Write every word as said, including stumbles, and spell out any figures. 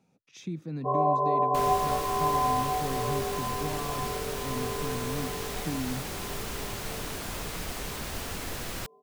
Chief in the Doomsday Device dot com, before he hosts his blog, and you'll find links to